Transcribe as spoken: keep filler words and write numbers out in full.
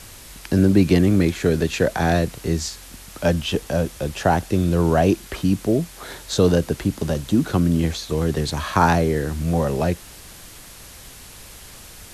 in the beginning, make sure that your ad is ad- uh, attracting the right people, so that the people that do come in your store, there's a higher, more like